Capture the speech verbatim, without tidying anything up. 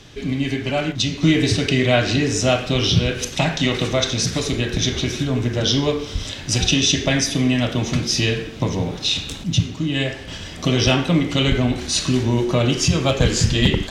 Mnie wybrali. Dziękuję Wysokiej Radzie za to, że w taki oto właśnie sposób, jak to się przed chwilą wydarzyło, zechcieliście Państwo mnie na tą funkcję powołać. Dziękuję koleżankom i kolegom z klubu Koalicji Obywatelskiej.